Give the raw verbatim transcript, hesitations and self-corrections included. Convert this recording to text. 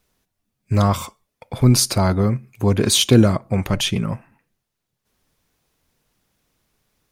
Nach Hunds Tage wurde es stiller um Pacino.